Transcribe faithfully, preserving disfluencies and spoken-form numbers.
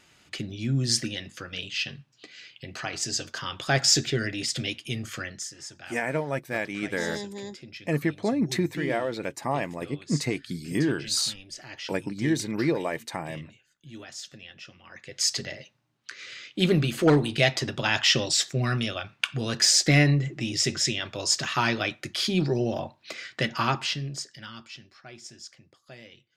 can use the information in prices of complex securities to make inferences about. Yeah, I don't like that either. Mm-hmm. And if you're playing two, three hours at a time, like it can take years, like years in real life time. U S financial markets today. Even before we get to the Black-Scholes formula, we'll extend these examples to highlight the key role that options and option prices can play